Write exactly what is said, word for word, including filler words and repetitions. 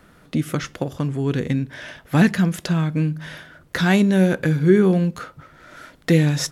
die versprochen wurde in Wahlkampftagen, keine Erhöhung des